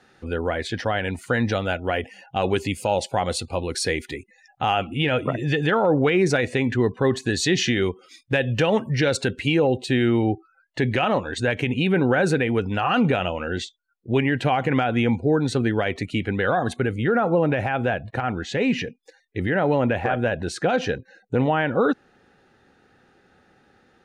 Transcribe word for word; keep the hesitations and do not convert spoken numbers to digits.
their rights, to try and infringe on that right uh, with the false promise of public safety. Um, you know, right. th- there are ways, I think, to approach this issue that don't just appeal to to gun owners, that can even resonate with non-gun owners when you're talking about the importance of the right to keep and bear arms. But if you're not willing to have that conversation, if you're not willing to have right. that discussion, then why on earth